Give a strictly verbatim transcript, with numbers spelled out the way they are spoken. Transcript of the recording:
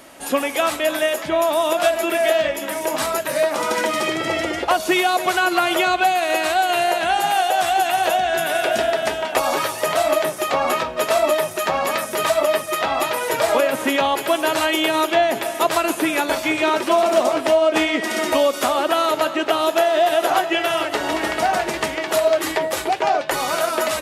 सुनगा मेले चो वे दुर्गे असी अपना लाइया वे असी अपना लाइया वे अमरसियां लगियां जोरो जोरी दो तारा वजदा वे राजना